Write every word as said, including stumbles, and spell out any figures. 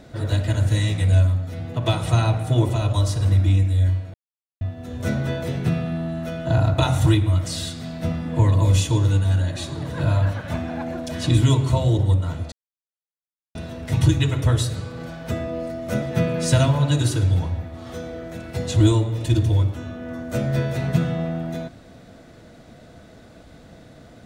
or that kind of thing, and uh, about five, four or five months into me being there, uh, about three months, or, or shorter than that actually. Uh, she was real cold one night, completely different person. Said, I don't want to do this anymore. It's real to the point.